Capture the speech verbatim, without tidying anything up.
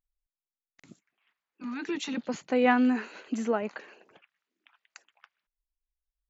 Выключили постоянно дизлайк.